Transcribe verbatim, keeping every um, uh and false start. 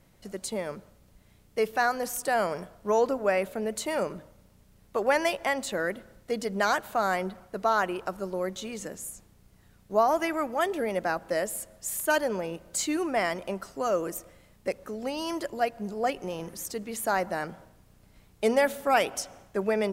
to the tomb. They found the stone rolled away from the tomb. But when they entered, they did not find the body of the Lord Jesus. While they were wondering about this, suddenly two men in clothes that gleamed like lightning stood beside them. In their fright, the women